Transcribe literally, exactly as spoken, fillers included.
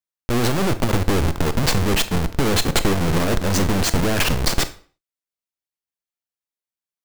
There was another point of great importance in which the purists explained the right as against the rationalists.